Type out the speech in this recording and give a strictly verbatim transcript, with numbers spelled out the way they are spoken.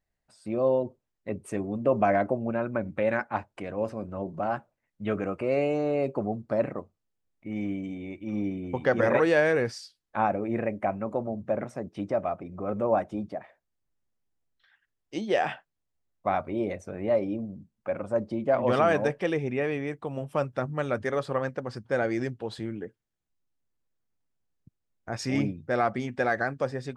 El segundo vaga como un alma en pena, asqueroso, no va. Yo creo que como un perro. Y, y, Porque y perro re- ya eres. claro, y reencarnó como un perro salchicha, papi, gordo bachicha. Y ya. Papi, eso de ahí, un perro salchicha, o Yo la si verdad es no, que elegiría vivir como un fantasma en la tierra solamente para hacerte la vida imposible. Así, uy, te la, pi- te la canto así, así